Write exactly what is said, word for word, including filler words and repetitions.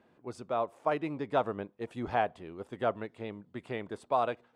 was about fighting the government if you had to, if the government came became despotic,